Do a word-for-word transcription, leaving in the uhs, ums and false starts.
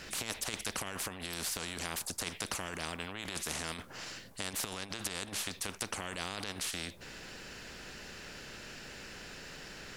can't take the card from you, so you have to take the card out and read it to him. And so Linda did, and she took the card out, and she